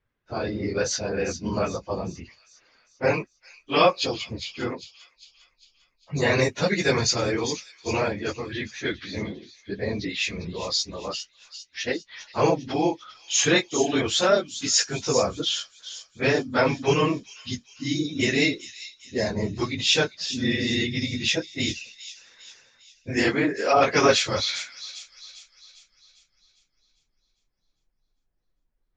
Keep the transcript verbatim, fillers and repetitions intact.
Ay vesaire bunlarla falan değil. Ben rahat çalışmak istiyorum. Yani tabii ki de mesai olur. Buna yapabilecek bir şey yok. Bizim benim de işimin doğasında var bir şey. Ama bu sürekli oluyorsa bir sıkıntı vardır. Ve ben bunun gittiği yeri yani bu gidişat e, gidi gidişat değil diye bir arkadaş var.